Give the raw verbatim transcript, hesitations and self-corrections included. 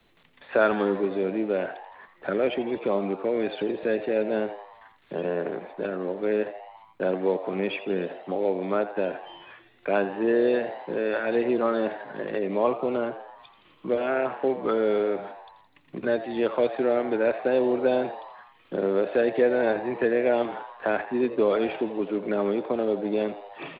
سرمایه گذاری و تلاشی بود که آمریکا و اسرائیل سعی کردن در واقع در واکنش به مقاومت در غزه علیه ایران اعمال کنن و خب نتیجه خاصی رو هم به دست نیاوردن و سعی کردن از این طریق هم تهدید داعش رو بزرگ نمایی کنن و بگن